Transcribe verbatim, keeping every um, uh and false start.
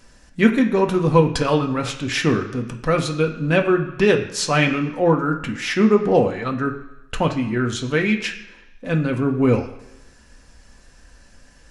You can go to the hotel and rest assured that the president never did sign an order to shoot a boy under twenty years of age, and never will.